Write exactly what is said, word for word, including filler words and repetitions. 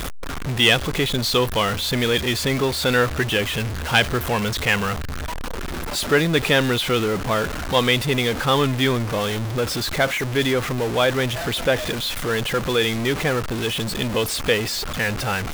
The applications so far simulate a single center of projection, high-performance camera. Spreading the cameras further apart, while maintaining a common viewing volume, lets us capture video from a wide range of perspectives for interpolating new camera positions in both space and time.